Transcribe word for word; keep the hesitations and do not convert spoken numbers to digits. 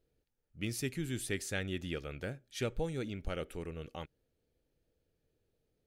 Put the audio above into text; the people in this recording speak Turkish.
bin sekiz yüz seksen yedi yılında Japonya İmparatorunun am